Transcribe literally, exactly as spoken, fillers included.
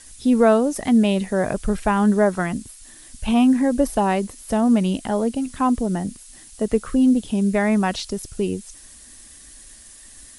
He rose and made her a profound reverence, paying her besides so many elegant compliments that the queen became very much displeased.